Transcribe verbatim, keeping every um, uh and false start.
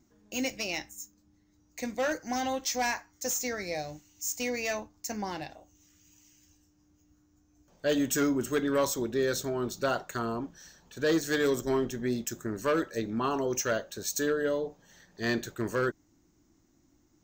in advance. Convert mono track to stereo, stereo to mono. Hey YouTube, it's Whitney Russell with D S Horns dot com. Today's video is going to be to convert a mono track to stereo and to convert